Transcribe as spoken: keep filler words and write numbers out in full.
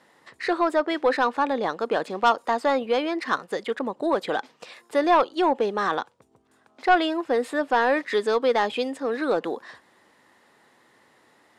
事后在微博上发了两个表情包，打算圆圆场子，就这么过去了。怎料又被骂了。赵丽颖粉丝反而指责魏大勋蹭热度，